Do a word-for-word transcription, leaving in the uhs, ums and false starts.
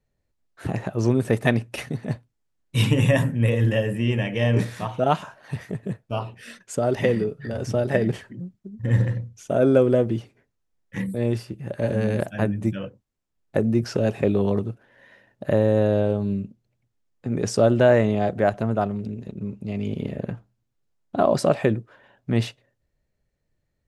اظن تايتانيك. يا ابن اللذينة، جامد، صح. صح. صح. سؤال حلو، لا سؤال حلو. سؤال لولبي. ماشي. أه اسألني انت اديك بقى. اديك سؤال حلو برضه. أه السؤال ده يعني بيعتمد على من- يعني اه هو سؤال حلو. ماشي.